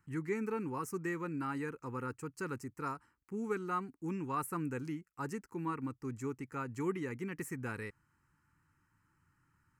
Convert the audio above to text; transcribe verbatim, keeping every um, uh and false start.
ಯುಗೇಂದ್ರನ್ ವಾಸುದೇವನ್ ನಾಯರ್ ಅವರ ಚೊಚ್ಚಲ ಚಿತ್ರ ಪೂವೆಲ್ಲಾಂ ಉನ್ ವಾಸಂದಲ್ಲಿ ಅಜಿತ್ ಕುಮಾರ್ ಮತ್ತು ಜ್ಯೋತಿಕಾ ಜೋಡಿಯಾಗಿ ನಟಿಸಿದ್ದಾರೆ.